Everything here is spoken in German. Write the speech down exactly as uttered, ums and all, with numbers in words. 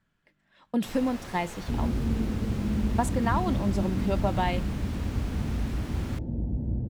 und fünfunddreißig auf. Was genau in unserem Körper bei